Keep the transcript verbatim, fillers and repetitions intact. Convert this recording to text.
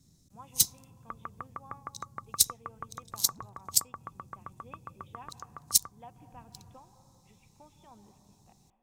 Moi, je sais, quand j'ai besoin d'extérioriser par rapport à un fait qui m'est arrivé, déjà, la plupart du temps, je suis consciente de ce qui se passe.